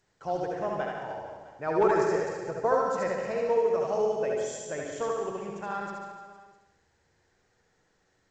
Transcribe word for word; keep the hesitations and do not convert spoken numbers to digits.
called the comeback call. Now what is this? The birds have came over the hole, they, they circled a few times.